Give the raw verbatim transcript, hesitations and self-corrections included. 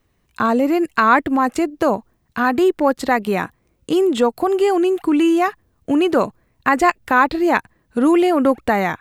ᱟᱞᱮᱨᱮᱱ ᱟᱨᱴ ᱢᱟᱪᱮᱫ ᱫᱚ ᱟᱹᱰᱤᱭ ᱯᱚᱪᱨᱟ ᱜᱮᱭᱟ ᱾ ᱤᱧ ᱡᱚᱠᱷᱚᱱ ᱜᱮ ᱩᱱᱤᱧ ᱠᱩᱞᱤᱭᱮᱭᱟ, ᱩᱱᱤ ᱫᱚ ᱟᱡᱟᱜ ᱠᱟᱴᱷ ᱨᱮᱭᱟᱜ ᱨᱩᱞᱮ ᱚᱰᱚᱠ ᱛᱟᱭᱟ ᱾